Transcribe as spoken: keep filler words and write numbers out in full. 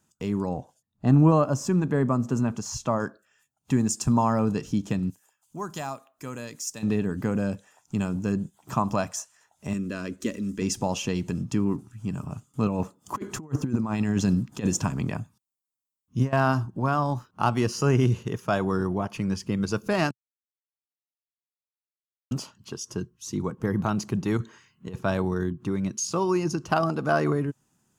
a role. And we'll assume that Barry Bonds doesn't have to start doing this tomorrow, that he can work out, go to extended or go to, you know, the complex and uh, get in baseball shape and do, you know, a little quick tour through the minors and get his timing down. Yeah, well, obviously, if I were watching this game as a fan, just to see what Barry Bonds could do, if I were doing it solely as a talent evaluator,